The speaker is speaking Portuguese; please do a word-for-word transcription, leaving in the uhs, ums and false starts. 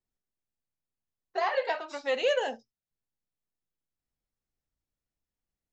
Sério que é a tua preferida?